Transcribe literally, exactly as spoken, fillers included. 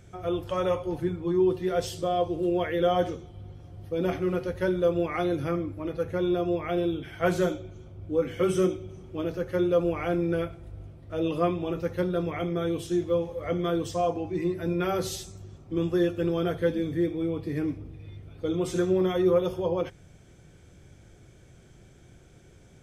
القلق في البيوت أسبابه وعلاجه، فنحن نتكلم عن الهم ونتكلم عن الحزن والحزن ونتكلم عن الغم ونتكلم عما يصيب عما يصاب به الناس من ضيق ونكد في بيوتهم. فالمسلمون أيها الأخوة